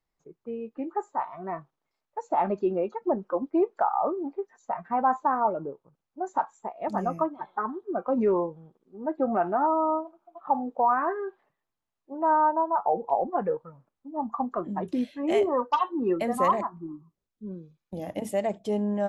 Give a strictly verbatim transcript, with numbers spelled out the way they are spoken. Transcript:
Chị đi kiếm khách sạn nè. Khách sạn thì chị nghĩ chắc mình cũng kiếm cỡ những cái khách sạn hai ba sao là được. Nó sạch sẽ và nó có Dạ. nhà tắm và có giường. Nói chung là nó nó không quá, nó nó nó ổn ổn là được rồi. Đúng không? Không cần Ừ. phải chi phí Ê, quá nhiều em cho sẽ nó đặt làm gì. Ừ. dạ, em sẽ đặt trên